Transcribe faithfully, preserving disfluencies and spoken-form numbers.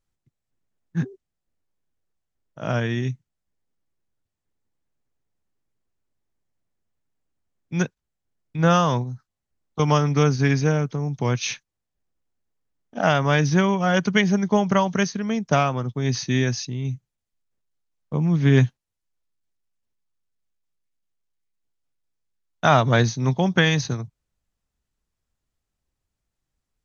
Aí. n- não, tomando duas vezes é, eu tomo um pote. Ah, mas eu, aí eu tô pensando em comprar um pra experimentar, mano. Conhecer assim. Vamos ver. Ah, mas não compensa.